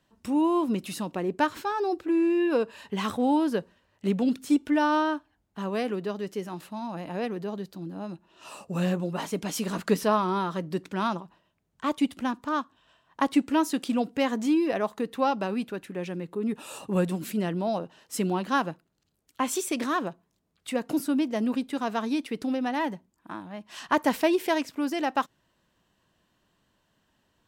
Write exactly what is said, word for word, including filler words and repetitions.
Pauvre, mais tu sens pas les parfums non plus, euh, la rose, les bons petits plats. Ah ouais, l'odeur de tes enfants, ouais. Ah ouais, l'odeur de ton homme. Ouais, bon, bah, c'est pas si grave que ça, hein, arrête de te plaindre. Ah, tu te plains pas. Ah, tu plains ceux qui l'ont perdu, alors que toi, bah oui, toi, tu l'as jamais connu. Ouais, donc finalement, euh, c'est moins grave. Ah si, c'est grave. Tu as consommé de la nourriture avariée, tu es tombé malade. Ah ouais. Ah, t'as failli faire exploser l'appart.